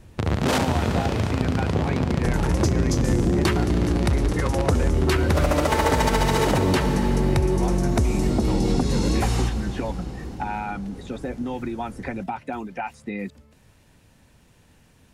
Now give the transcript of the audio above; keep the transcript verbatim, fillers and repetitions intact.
Um, it's just that nobody wants to kind of back down at that stage.